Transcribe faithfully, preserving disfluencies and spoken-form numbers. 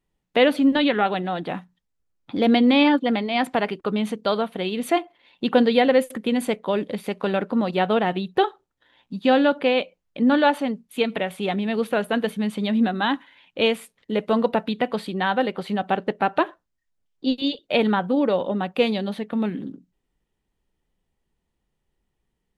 Pero si no, yo lo hago en olla. Le meneas, le meneas para que comience todo a freírse y cuando ya le ves que tiene ese, col- ese color como ya doradito, yo lo que no lo hacen siempre así, a mí me gusta bastante, así me enseñó mi mamá, es le pongo papita cocinada, le cocino aparte papa y el maduro o maqueño, no sé cómo, l-